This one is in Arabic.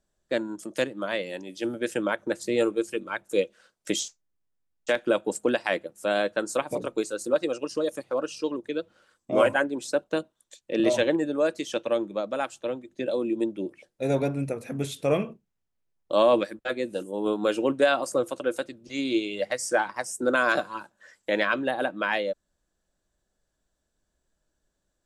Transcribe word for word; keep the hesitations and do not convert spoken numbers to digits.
كان فارق معايا، يعني الجيم بيفرق معاك نفسيا وبيفرق معاك في في شكلك وفي كل حاجه. فكان صراحه فتره كويسه، بس دلوقتي مشغول شويه في حوار الشغل وكده، المواعيد عندي مش ثابته. اللي اه شاغلني دلوقتي الشطرنج بقى، بلعب شطرنج كتير قوي اليومين دول. ايه ده بجد، انت بتحب الشطرنج؟ اه بحبها جدا ومشغول بيها اصلا الفتره اللي فاتت دي. حاسس حاسس ان انا ع- يعني عامله قلق معايا.